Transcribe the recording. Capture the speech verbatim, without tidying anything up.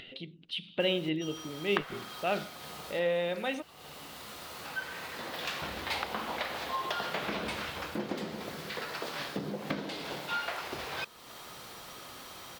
que te prende ali no filme meio, sabe? É, mas...